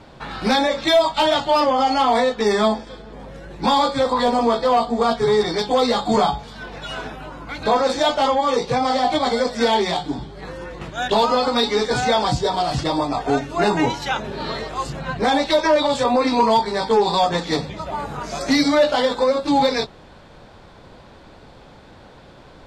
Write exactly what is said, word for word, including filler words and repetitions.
Na nekio aya twarwaga nao hindi iyo mahotire kugia na mweke wa kuga atiriri ni twoia kura tondu ciatarwo ri kiama giake magigetiari atu tondu andu maigirite ciama ciama na ciama na ku niguo na nikio ndiri gucio murimu no nginya tuuthondeke ithuĩ ta Gĩkũyũ tuge